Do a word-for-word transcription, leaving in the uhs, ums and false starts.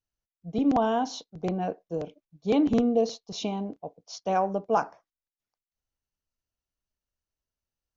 Dy moarns binne der gjin hynders te sjen op it stelde plak.